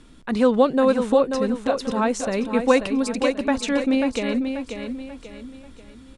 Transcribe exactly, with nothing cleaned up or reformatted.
And he'll want no other fortune, that's what I say, if Wakem was to get the better of me again.